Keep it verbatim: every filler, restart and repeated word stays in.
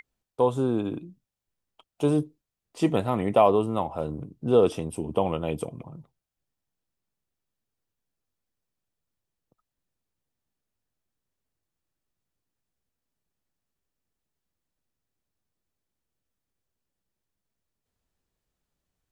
都是就是基本上你遇到的都是那种很热情主动的那种嘛。